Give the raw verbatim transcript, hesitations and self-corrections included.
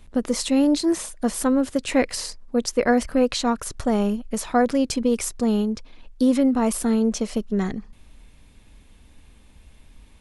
But the strangeness of some of the tricks which the earthquake shocks play is hardly to be explained even by scientific men.